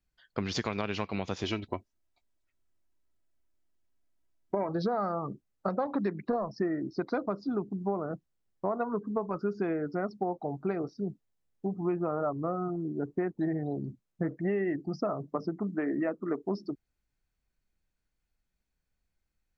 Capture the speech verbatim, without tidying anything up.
Comme je sais qu'en général, les gens commencent assez jeunes, quoi. Bon, déjà, en en tant que débutant, c'est c'est très facile le football, hein. On aime le football parce que c'est c'est un sport complet aussi. Vous pouvez jouer avec la main, la tête, et les pieds et tout ça. Parce que tout les- il y a tous les postes.